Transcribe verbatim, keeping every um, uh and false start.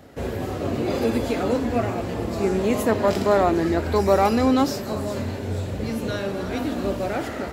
Все-таки, а вот бараны. Темница под баранами. А кто бараны у нас? Не знаю, вот видишь, два барашка.